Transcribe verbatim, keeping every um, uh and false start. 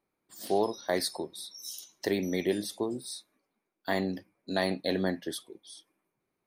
four high schools, three middle schools, and nine elementary schools.